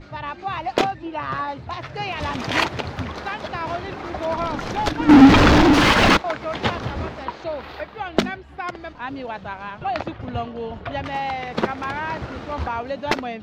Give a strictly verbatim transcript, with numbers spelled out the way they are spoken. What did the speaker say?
Par rapport à aller au village, parce qu'il y a la musique. Quand Caroline Bouboran, aujourd'hui, c'est chaud. Et puis on aime ça même. Ami Ouattara. Moi, je suis Koulongo. Il y a mes camarades qui sont parlés de moi.